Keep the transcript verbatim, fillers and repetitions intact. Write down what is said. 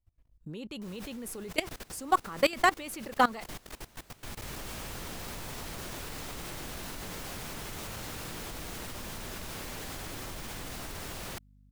Meeting மீட்டிங்னு சொல்லிட்டு சும்மா கதையத்தான் பேசிட்டு இருக்காங்க.